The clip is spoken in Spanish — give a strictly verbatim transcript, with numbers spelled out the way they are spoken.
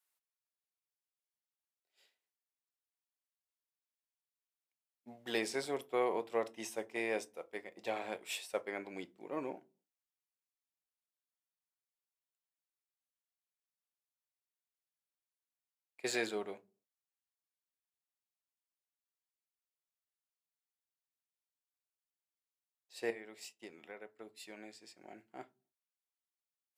Bless es otro, otro artista que está pega- ya ush, está pegando muy duro, ¿no? ¿Qué es eso, bro? Seguro que si tiene las reproducciones ese man. Ah,